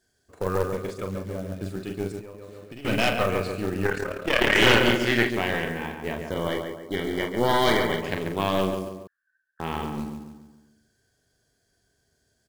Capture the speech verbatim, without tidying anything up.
Porter, I think, is still maybe on his ridiculous deal. But even that probably has a few years left. Yeah, yeah, he's, he's expiring that. Yeah, so like, you know, you got Wall, you got like Kevin Love. Um,